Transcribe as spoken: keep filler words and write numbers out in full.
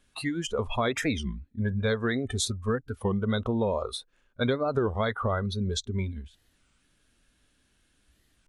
accused of high treason in endeavoring to subvert the fundamental laws, and of other high crimes and misdemeanors.